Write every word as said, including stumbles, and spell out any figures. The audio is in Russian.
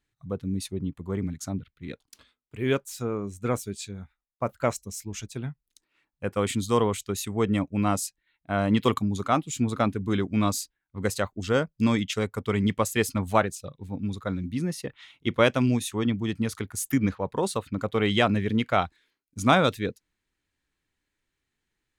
Об этом мы сегодня и поговорим. Александр, привет. Привет, здравствуйте, подкаста слушатели. Это очень здорово, что сегодня у нас э, не только музыканты, потому что музыканты были у нас в гостях уже, но и человек, который непосредственно варится в музыкальном бизнесе. И поэтому сегодня будет несколько стыдных вопросов, на которые я наверняка знаю ответ.